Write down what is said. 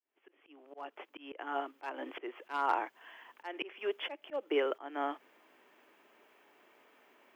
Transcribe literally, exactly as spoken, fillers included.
to see what the uh, balances are. And if you check your bill on a